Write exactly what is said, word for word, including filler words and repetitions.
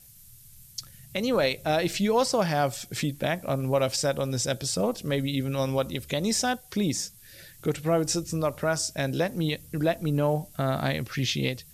Anyway, uh, if you also have feedback on what I've said on this episode, maybe even on what Evgeny said, please go to private citizen dot press and let me let me know. Uh, I appreciate